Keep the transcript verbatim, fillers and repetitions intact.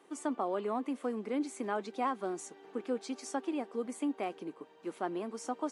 O Sampaoli ontem foi um grande sinal de que há avanço, porque o Tite só queria clube sem técnico, e o Flamengo só